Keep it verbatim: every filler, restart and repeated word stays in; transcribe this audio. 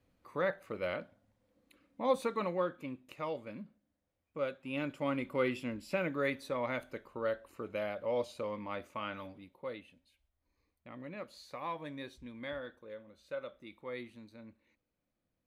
correct for that. I'm also going to work in Kelvin, but the Antoine equation is centigrade, so I'll have to correct for that also in my final equations. Now I'm going to end up solving this numerically. I'm going to set up the equations, and